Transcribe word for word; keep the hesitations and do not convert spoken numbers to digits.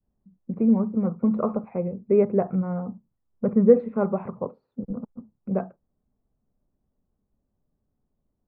بتيجي مواسم ما بتكونش الطف حاجه ديت، لا ما ما تنزلش فيها البحر خالص. لا.